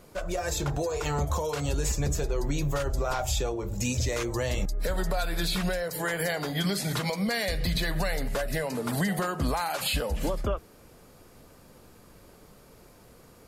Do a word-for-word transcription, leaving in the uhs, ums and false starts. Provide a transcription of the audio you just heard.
What's up, y'all? It's your boy Aaron Cole, and you're listening to the Reverb Live Show with D J Rain. Everybody, this is your man Fred Hammond. You're listening to my man D J Rain right here on the Reverb Live Show. What's up?